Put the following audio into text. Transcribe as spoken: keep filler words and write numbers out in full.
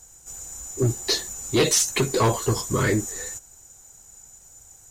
Und jetzt gibt auch noch mein